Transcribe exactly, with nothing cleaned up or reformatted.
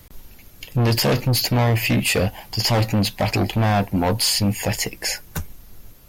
In the Titans Tomorrow Future, the Titans battled Mad Mod's synthetics.